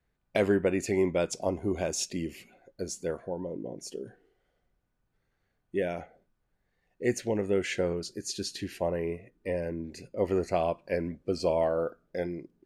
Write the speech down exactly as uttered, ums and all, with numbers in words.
everybody taking bets on who has Steve as their hormone monster. Yeah. It's one of those shows. It's just too funny and over the top and bizarre. And